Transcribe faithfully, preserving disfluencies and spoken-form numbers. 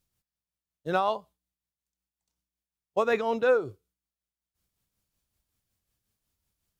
You know? What are they going to do?